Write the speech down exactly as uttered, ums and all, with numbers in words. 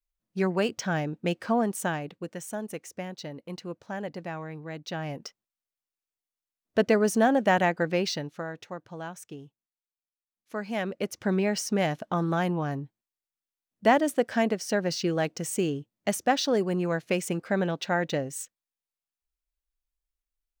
Your wait time may coincide with the sun's expansion into a planet-devouring red giant. But there was none of that aggravation for Artur Pawlowski. For him, it's Premier Smith on line one. That is the kind of service you like to see, especially when you are facing criminal charges.